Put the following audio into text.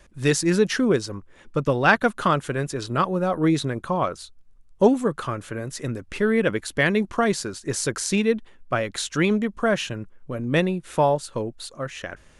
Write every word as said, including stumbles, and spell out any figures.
This is a truism, but the lack of confidence is not without reason and cause. Overconfidence in the period of expanding prices is succeeded by extreme depression when many false hopes are shattered.